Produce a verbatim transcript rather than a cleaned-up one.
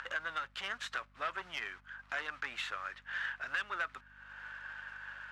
And then I Can't Stop Loving You, A and B side. And then we'll have the